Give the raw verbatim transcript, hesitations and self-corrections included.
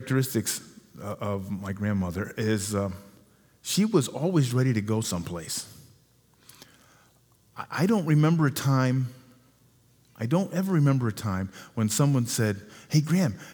Characteristics of my grandmother is uh, she was always ready to go someplace. I don't remember a time, I don't ever remember a time when someone said, "Hey, Graham,